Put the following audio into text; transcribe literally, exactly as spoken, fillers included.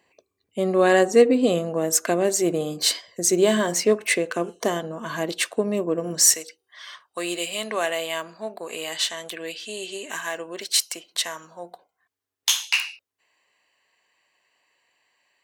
Endwara z'ebihingwa zikaba ziri nkye ziri ahansi y'obucweka butaano ahari kikumi buri musiri. Oihireho endwara ya muhogo eyashangirwe haihi ahari buri kiti kya muhogo.